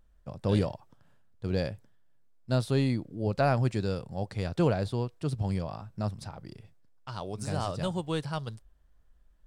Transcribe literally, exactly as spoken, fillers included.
都有，对不对？那所以我当然会觉得 OK 啊，对我来说就是朋友啊，那有什么差别啊？我知道，那会不会他们